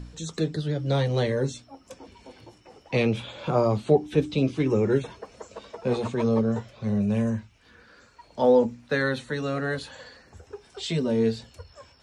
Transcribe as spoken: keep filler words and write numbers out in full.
which is good because we have nine layers and uh, four, fifteen freeloaders. There's a freeloader there and there. All up there is freeloaders. She lays